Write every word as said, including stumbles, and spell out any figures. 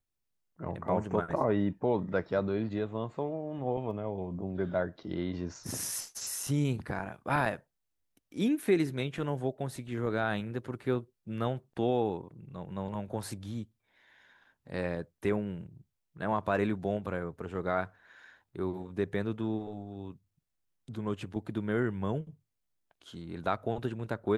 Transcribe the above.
É um É bom caos demais. total. E, pô, daqui a dois dias lança um novo, né? O Doom The Dark Ages. Sim, cara. Ah, infelizmente eu não vou conseguir jogar ainda porque eu não tô, não, não, não consegui é, ter um, né, um aparelho bom para para jogar. Eu dependo do, do notebook do meu irmão, que ele dá conta de muita coisa.